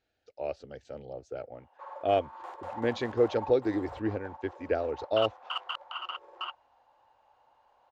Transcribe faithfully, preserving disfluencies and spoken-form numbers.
It's awesome. My son loves that one. Um, mention Coach Unplugged, they'll give you three hundred fifty dollars off.